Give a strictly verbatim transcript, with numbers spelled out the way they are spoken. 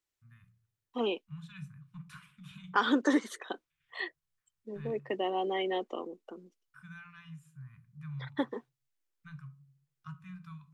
はい。面白いですね、本当に。あ、本当ですか。すごいくだらないなとは思ったんです。くだらないですね。でも、なんか、当てると